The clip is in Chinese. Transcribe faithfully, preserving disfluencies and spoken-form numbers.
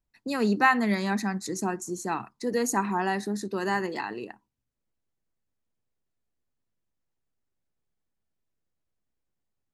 你有一半的人要上职校、技校，这对小孩儿来说是多大的压力啊？